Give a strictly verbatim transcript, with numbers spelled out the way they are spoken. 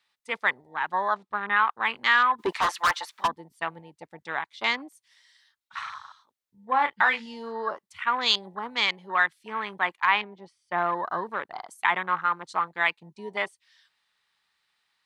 different level of burnout right now because we're just pulled in so many different directions. What are you telling women who are feeling like I'm just so over this? I don't know how much longer I can do this.